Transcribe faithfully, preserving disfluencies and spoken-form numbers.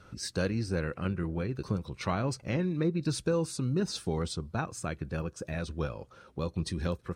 studies that are underway, the clinical trials, and maybe dispel some myths for us about psychedelics as well. Welcome to Health Professionals.